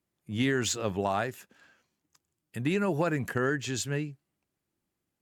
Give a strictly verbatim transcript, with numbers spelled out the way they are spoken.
years of life. And do you know what encourages me?